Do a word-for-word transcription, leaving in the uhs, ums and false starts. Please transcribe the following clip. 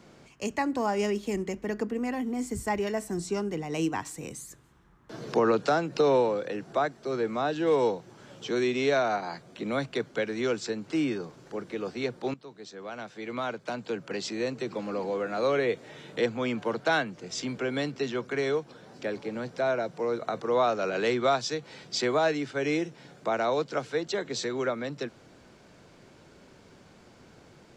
están todavía vigentes, pero que primero es necesario la sanción de la ley bases. Por lo tanto, el Pacto de Mayo, yo diría que no es que perdió el sentido, porque los diez puntos que se van a firmar tanto el presidente como los gobernadores es muy importante. Simplemente yo creo que al que no está apro- aprobada la ley base, se va a diferir para otra fecha que seguramente